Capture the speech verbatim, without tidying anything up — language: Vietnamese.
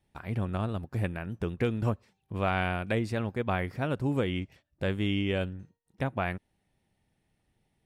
phải đâu, nó là một cái hình ảnh tượng trưng thôi. Và đây sẽ là một cái bài khá là thú vị, tại vì uh, các bạn